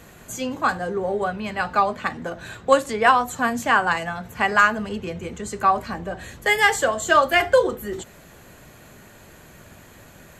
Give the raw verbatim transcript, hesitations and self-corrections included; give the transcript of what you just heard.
新款的螺纹面料，高弹的，我只要穿下来呢，才拉那么一点点，就是高弹的。再在手袖，在肚子。